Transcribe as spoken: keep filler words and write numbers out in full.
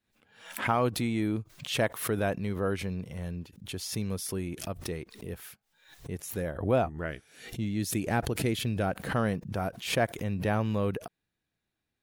How do you check for that new version and just seamlessly update if it's there? Well, right. you use the application dot current dot check and download